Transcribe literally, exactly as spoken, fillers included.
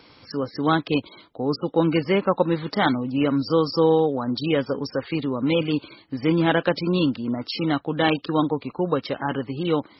wasiwasi wake kuhusu kuongezeka kwa mivutano juu ya mzozo wa njia za usafiri wa meli zenye harakati nyingi na China kudai kiwango kikubwa cha ardhi hiyo